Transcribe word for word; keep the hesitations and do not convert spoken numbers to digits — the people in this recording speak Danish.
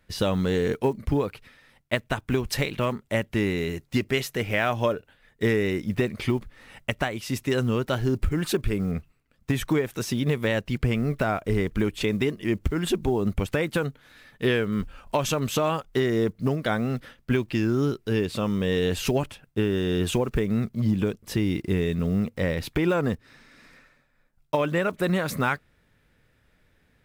som øh, ung purk, at der blev talt om, at øh, det bedste herrehold øh, i den klub, at der eksisterede noget, der hed pølsepenge. Det skulle efter sigende være de penge, der øh, blev tjent ind i pølseboden på stadion, øh, og som så øh, nogle gange blev givet øh, som øh, sort, øh, sorte penge i løn til øh, nogle af spillerne. Og netop den her snak